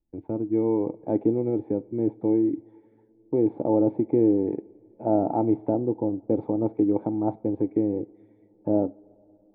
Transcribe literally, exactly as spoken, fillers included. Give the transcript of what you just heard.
Pensar yo aquí en la universidad me estoy, pues ahora sí que ah, amistando con personas que yo jamás pensé que ah,